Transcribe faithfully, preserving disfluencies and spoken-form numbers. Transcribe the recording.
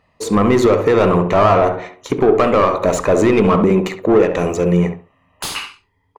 Usimamizi wa fedha na utawala kipo upande wa kaskazini mwa Benki Kuu ya Tanzania.